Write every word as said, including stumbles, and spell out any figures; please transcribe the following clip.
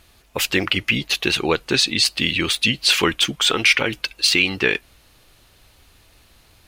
Auf dem Gebiet des Ortes ist die Justizvollzugsanstalt Sehnde.